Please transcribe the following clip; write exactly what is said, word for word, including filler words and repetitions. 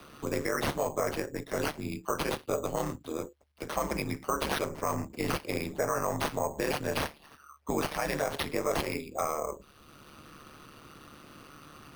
with a very small budget because we purchased the, the home, the, the company we purchased them from is a veteran-owned small business who was kind enough to give us a uh,